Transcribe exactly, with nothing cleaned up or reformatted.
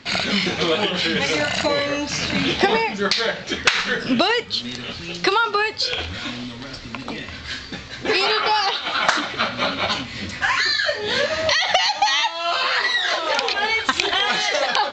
Come here. Butch. Come on, Butch. Get it down.